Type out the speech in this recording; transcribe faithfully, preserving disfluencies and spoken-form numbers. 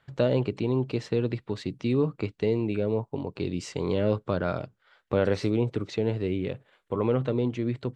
está en que tienen que ser dispositivos que estén, digamos, como que diseñados para, para recibir instrucciones de I A. Por lo menos también yo he visto